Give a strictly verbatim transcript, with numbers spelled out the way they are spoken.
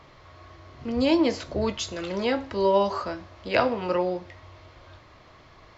мне не скучно мне плохо я умру